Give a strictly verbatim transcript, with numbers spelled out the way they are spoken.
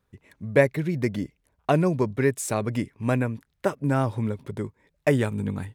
ꯕꯦꯀꯔꯤꯗꯒꯤ ꯑꯅꯧꯕ ꯕ꯭ꯔꯦꯗ ꯁꯥꯕꯒꯤ ꯃꯅꯝ ꯇꯞꯅ ꯍꯨꯝꯂꯛꯄꯗꯨ ꯑꯩ ꯌꯥꯝꯅ ꯅꯨꯡꯉꯥꯏ꯫